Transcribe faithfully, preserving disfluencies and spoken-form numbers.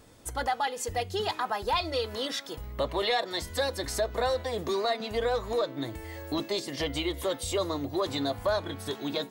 Спадабаліся такія абаяльныя мішкі. Папулярнасць цацак сапраўды была неверагоднай. У тысяча дзевяцьсот сёмым годзе на фабрыцы, у